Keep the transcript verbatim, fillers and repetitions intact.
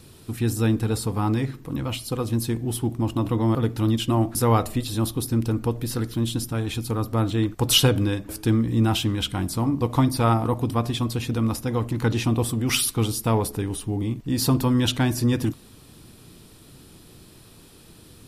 jest zainteresowanych, ponieważ coraz więcej usług można drogą elektroniczną załatwić. W związku z tym ten podpis elektroniczny staje się coraz bardziej potrzebny, w tym i naszym mieszkańcom. Do końca roku dwa tysiące siedemnastego kilkadziesiąt osób już skorzystało z tej usługi i są to mieszkańcy nie tylko